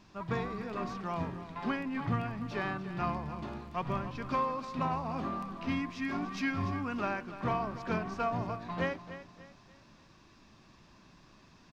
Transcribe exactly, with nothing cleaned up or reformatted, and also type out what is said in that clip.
A bale of straw when you crunch and gnaw. A bunch of coleslaw keeps you chewing like a cross-cut saw. Hey,